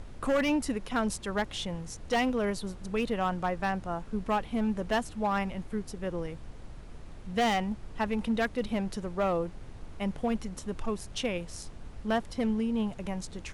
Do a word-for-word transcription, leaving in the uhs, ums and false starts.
According to the Count's directions, Danglars was waited on by Vampa, who brought him the best wine and fruits of Italy. Then, having conducted him to the road, and pointed to the post-chaise, left him leaning against a tree.